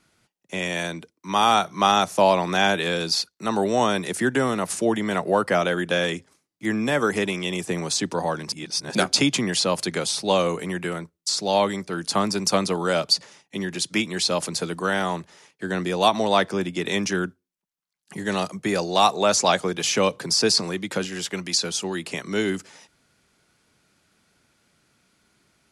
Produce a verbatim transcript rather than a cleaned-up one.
And my my thought on that is, number one, if you're doing a forty-minute workout every day, you're never hitting anything with super hard intensity. No. You're teaching yourself to go slow, and you're doing slogging through tons and tons of reps, and you're just beating yourself into the ground. You're going to be a lot more likely to get injured. You're going to be a lot less likely to show up consistently because you're just going to be so sore you can't move.